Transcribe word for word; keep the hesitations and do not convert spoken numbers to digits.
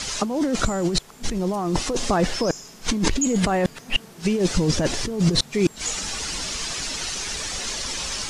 A motor car was creeping along foot by foot, impeded by a vehicles that filled the street.